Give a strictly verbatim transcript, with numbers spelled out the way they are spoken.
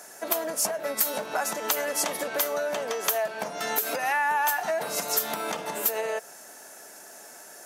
Seconds to the plastic and it seems to be willing. Is that the best?